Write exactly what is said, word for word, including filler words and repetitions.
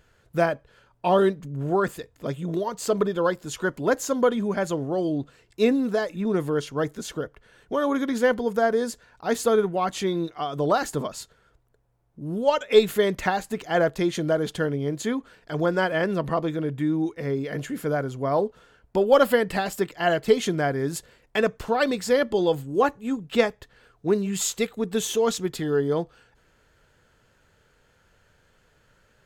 that aren't worth it. Like, you want somebody to write the script. Let somebody who has a role in that universe write the script. You want to know what a good example of that is? I started watching uh, The Last of Us. What a fantastic adaptation that is turning into. And when that ends, I'm probably going to do a entry for that as well. But what a fantastic adaptation that is. And a prime example of what you get when you stick with the source material